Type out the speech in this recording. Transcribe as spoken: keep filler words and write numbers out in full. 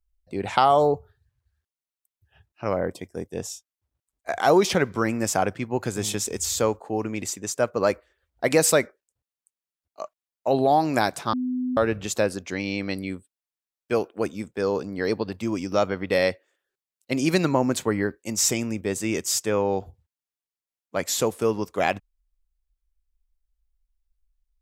dude. How, how do I articulate this? I always try to bring this out of people because it's just, it's so cool to me to see this stuff. But like, I guess like uh, along that time, it started just as a dream and you've built what you've built and you're able to do what you love every day. And even the moments where you're insanely busy, it's still like so filled with gratitude.